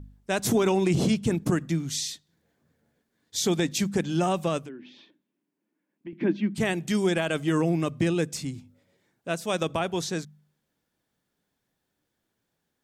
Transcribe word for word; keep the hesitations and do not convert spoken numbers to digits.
That's what only He can produce, so that you could love others, because you can't do it out of your own ability. That's why the Bible says,